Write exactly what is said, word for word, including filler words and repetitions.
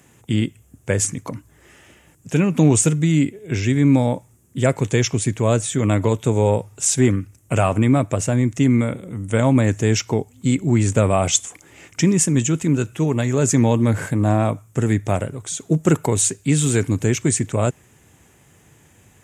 i pesnikom. Trenutno u Srbiji živimo jako tešku situaciju na gotovo svim ravnima, pa samim tim veoma je teško i u izdavaštvu. Čini se međutim da tu nailazimo odmah na prvi paradoks. Uprkos izuzetno teškoj situaciji,